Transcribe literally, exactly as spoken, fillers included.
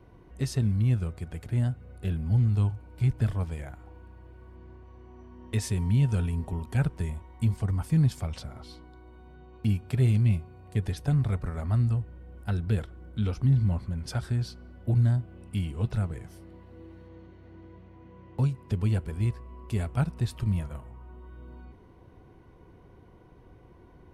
es el miedo que te crea el mundo que te rodea. Ese miedo al inculcarte informaciones falsas. Y créeme que te están reprogramando al ver los mismos mensajes una y otra vez. Hoy te voy a pedir que apartes tu miedo.